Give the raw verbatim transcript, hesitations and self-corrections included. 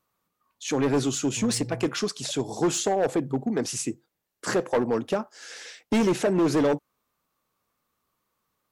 Sur les réseaux sociaux, c'est pas quelque chose qui se ressent en fait beaucoup, même si c'est très probablement le cas. Et les fans néo-zélandais